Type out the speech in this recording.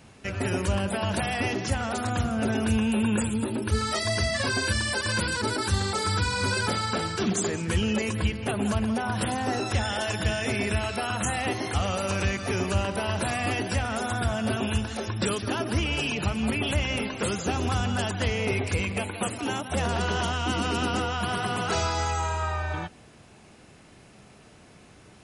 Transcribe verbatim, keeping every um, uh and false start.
एक वादा है जानम, तुमसे मिलने की तमन्ना है, प्यार का इरादा है और एक वादा है जानम। जो कभी हम मिले तो जमाना देखेगा अपना प्यार।